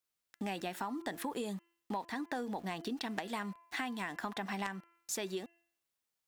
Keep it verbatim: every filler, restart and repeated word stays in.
Ngày giải phóng tỉnh Phú Yên, một tháng tư một nghìn chín trăm bảy mươi lăm đến hai nghìn không trăm hai mươi lăm sẽ diễn